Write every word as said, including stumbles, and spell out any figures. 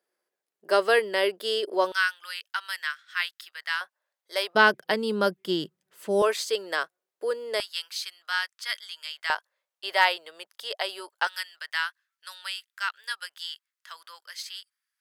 ꯒꯕꯔꯅꯔꯒꯤ ꯋꯥꯉꯥꯡꯂꯣꯏ ꯑꯃꯅ ꯍꯥꯏꯈꯤꯕꯗ ꯂꯩꯕꯥꯛ ꯑꯅꯤꯃꯛꯀꯤ ꯐꯣꯔꯁꯁꯤꯡꯅ ꯄꯨꯟꯅ ꯌꯦꯡꯁꯤꯟꯕ ꯆꯠꯂꯤꯉꯩꯗ ꯏꯔꯥꯏ ꯅꯨꯃꯤꯠꯀꯤ ꯑꯌꯨꯛ ꯑꯉꯟꯕꯗ ꯅꯣꯡꯃꯩ ꯀꯥꯞꯅꯕꯒꯤ ꯊꯧꯗꯣꯛ ꯑꯁꯤ